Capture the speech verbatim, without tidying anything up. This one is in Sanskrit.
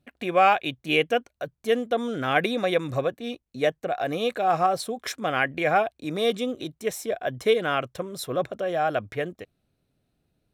कञ्जङ्क्टिवा इत्येतत् अत्यन्तं नाडीमयं भवति यत्र अनेकाः सूक्ष्मनाड्यः इमेजिङ्ग् इत्यस्य अध्ययनार्थं सुलभतया लभ्यन्ते।